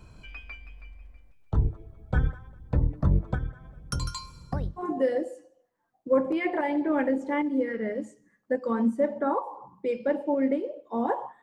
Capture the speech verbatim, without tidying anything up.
This, what we are trying to understand here is the concept of paper folding or